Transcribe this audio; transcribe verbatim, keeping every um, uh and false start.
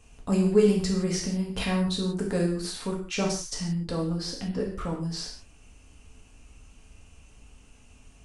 Are you willing to risk an encounter with the ghost for just ten dollars and a promise?